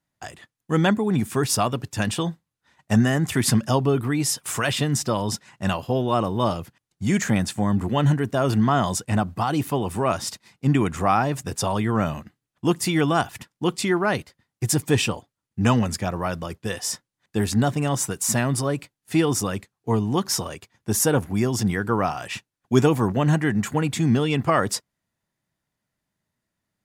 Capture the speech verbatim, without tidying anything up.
Remember when you first saw the potential? And then through some elbow grease, fresh installs, and a whole lot of love, you transformed one hundred thousand miles and a body full of rust into a drive that's all your own. Look to your left. Look to your right. It's official. No one's got a ride like this. There's nothing else that sounds like, feels like, or looks like the set of wheels in your garage. With over one hundred twenty-two million parts,